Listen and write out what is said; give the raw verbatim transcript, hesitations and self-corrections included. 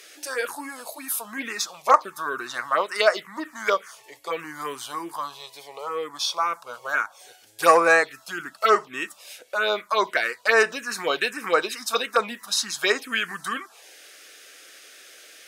een goede, goede formule is om wakker te worden, zeg maar. Want ja, ik moet nu wel, ik kan nu wel zo gaan zitten van, oh, ik ben slaperig. Maar ja, dat werkt natuurlijk ook niet. Um, Oké, okay. uh, dit is mooi, dit is mooi. Dit is iets wat ik dan niet precies weet hoe je moet doen.